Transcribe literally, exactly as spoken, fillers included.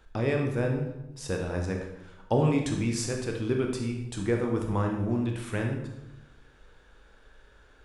I am then, said Isaac, only to be set at liberty together with mine wounded friend?